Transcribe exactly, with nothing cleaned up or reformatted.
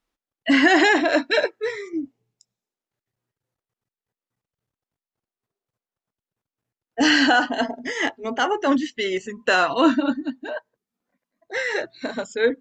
Não estava tão difícil, então. Acertou.